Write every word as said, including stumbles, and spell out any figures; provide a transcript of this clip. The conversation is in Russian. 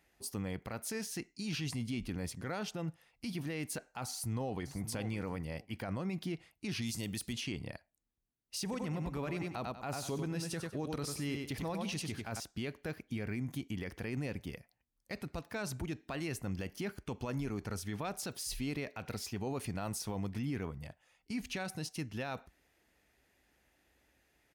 производственные процессы и жизнедеятельность граждан и является основой функционирования экономики и жизнеобеспечения. Сегодня мы поговорим об особенностях отрасли, технологических аспектах и рынке электроэнергии. Этот подкаст будет полезным для тех, кто планирует развиваться в сфере отраслевого финансового моделирования и, в частности, для